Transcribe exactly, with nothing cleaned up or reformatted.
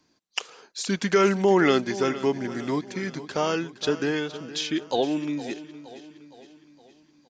C'est également l'un des albums les mieux notés de Carl Gärder chez AllMusic.